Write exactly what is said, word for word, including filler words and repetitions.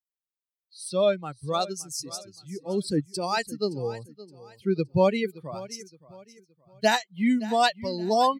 So, my brothers and sisters, you also died to the law through the body of Christ, that you might belong